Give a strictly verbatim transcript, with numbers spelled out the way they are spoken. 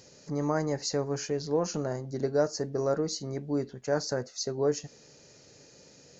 Внимание все вышеизложенное, делегация Беларуси не будет участвовать в сегодняшнем заседании.